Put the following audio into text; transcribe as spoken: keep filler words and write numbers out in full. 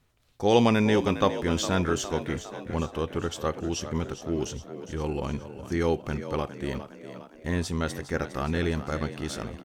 Kolmannen niukan tappion Sanders koki vuonna tuhatyhdeksänsataakuusikymmentäkuusi, jolloin The Open pelattiin ensimmäistä kertaa neljän päivän kisana.